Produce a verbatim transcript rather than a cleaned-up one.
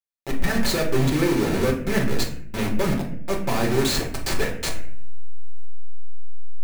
It packs up into a roll of canvas, a bundle of five or six sticks.